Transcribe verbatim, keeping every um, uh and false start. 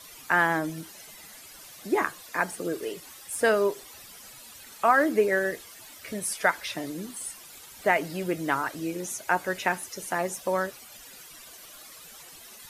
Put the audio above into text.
Um, yeah, absolutely. So are there constructions that you would not use upper chest to size for?